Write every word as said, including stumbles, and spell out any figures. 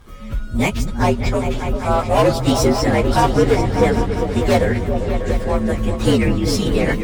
Next, I took uh, all these pieces and I pop ribbon them together to form the container you see there.